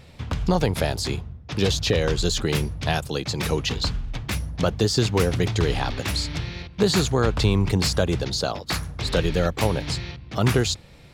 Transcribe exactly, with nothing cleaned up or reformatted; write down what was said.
Nothing fancy, just chairs, a screen, athletes, and coaches. But this is where victory happens. This is where a team can study themselves, study their opponents, understand